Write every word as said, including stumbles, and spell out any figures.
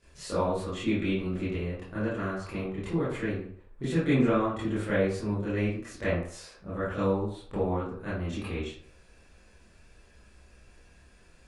So also she obediently did, and at last came to two or three, which had been drawn to defray some of the late expense of her clothes, board, and education.